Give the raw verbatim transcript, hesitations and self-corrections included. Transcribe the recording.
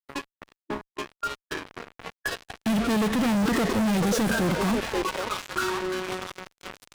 ഇതിലേക്ക് രണ്ട് കപ്പ് മൈദ ചേർത്ത് കൊടുക്കാം.